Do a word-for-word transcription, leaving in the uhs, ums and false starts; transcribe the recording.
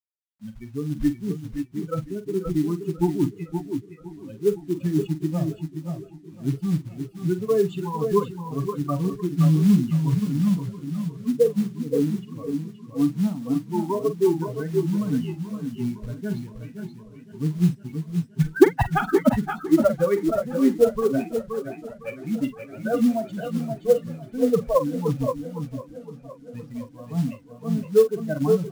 Напряженный присутствующий трансляторы переводчик Угутчик, молодец, включающий кивал, лысинка, вызывающий молодой, ростебородкой и неумный, и добился больничного. Он знал, он слова для уважения внимания, и прокашлял, прокашлял, возвести, возвести. Итак, давайте, итак, давайте, продать, продать. Как видите, давно мочишь, мочишь, что я вполне можно. С этими словами он извлек из кармана